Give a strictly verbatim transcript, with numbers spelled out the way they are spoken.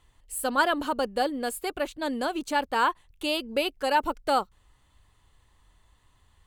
समारंभाबद्दल नसते प्रश्न न विचारता केक बेक करा फक्त.